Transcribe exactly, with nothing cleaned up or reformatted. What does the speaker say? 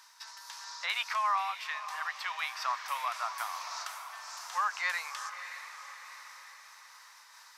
eighty car auctions every two weeks on tow lot dot com. We're getting